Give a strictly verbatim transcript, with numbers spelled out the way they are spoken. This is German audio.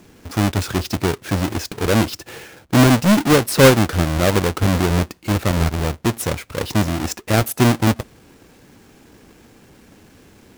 Food das Richtige für sie ist oder nicht. Wie man die überzeugen kann, darüber können wir mit Eva Maria Bitzer sprechen. Sie ist Ärztin und